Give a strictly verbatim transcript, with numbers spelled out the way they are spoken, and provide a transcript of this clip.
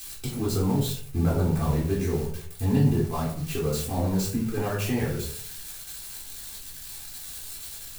It was a most melancholy vigil, and ended by each of us falling asleep in our chairs.